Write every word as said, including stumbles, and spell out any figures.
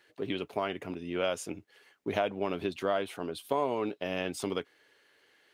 but he was applying to come to the U S, and we had one of his drives from his phone, and some of the